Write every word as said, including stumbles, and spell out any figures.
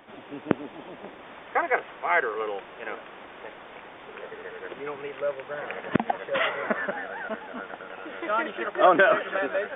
Kind of got a spider a little, you know. You don't need level ground. John, you should have oh no.